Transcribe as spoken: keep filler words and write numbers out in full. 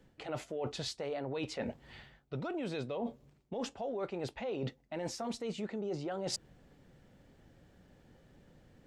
can afford to stay and wait in. The good news is though, most poll working is paid, and in some states you can be as young as